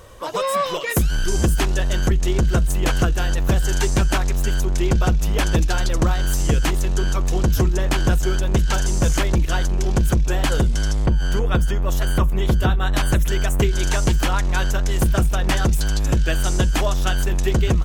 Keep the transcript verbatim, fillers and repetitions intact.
Hotzenplotz, du bist in der N drei D platziert. Halt deine Fresse, Dicker, da gibt's nicht zu debattieren. Denn deine Rhymes hier, die sind unter Grundschullevel. Das würde nicht mal in der Training reichen, um zu battlen. Du reimst überschätzt auf nicht einmal ernst. Selbst Legastheniker, die fragen, Alter, ist das dein Ernst? Besser nen Vorschreibst den Dick im